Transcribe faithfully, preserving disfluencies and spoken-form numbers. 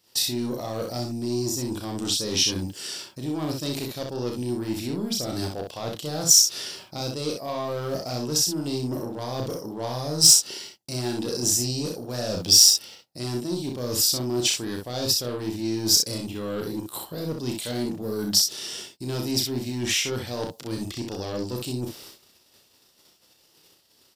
to our amazing conversation. I do want to thank a couple of new reviewers on Apple Podcasts. Uh, they are a listener named Rob Roz and Z Webbs. And thank you both so much for your five-star reviews and your incredibly kind words. You know, these reviews sure help when people are looking